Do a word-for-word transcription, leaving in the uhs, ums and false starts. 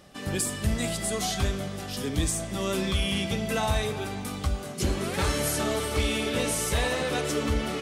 Ist nicht so schlimm, schlimm ist nur liegen bleiben. Du kannst so vieles selber tun.